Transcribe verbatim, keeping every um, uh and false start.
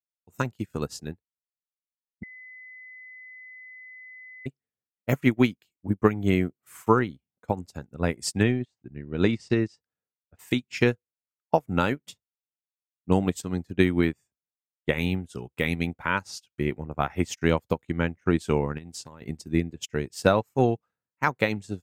Well, thank you for listening. Every week, we bring you free content, the latest news, the new releases, a feature of note, normally something to do with games or gaming past, be it one of our history of documentaries or an insight into the industry itself, or how games have